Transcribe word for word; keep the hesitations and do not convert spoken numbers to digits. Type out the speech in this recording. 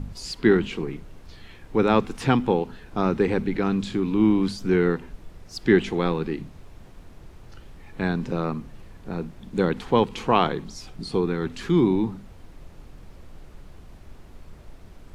spiritually. Without the temple, uh, they had begun to lose their spirituality. And um, uh, there are twelve tribes, so there are two